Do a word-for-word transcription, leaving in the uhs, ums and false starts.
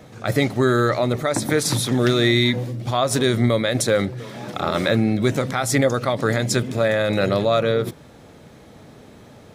I think we're on the precipice of some really positive momentum. Um, and with the passing of our comprehensive plan and a lot of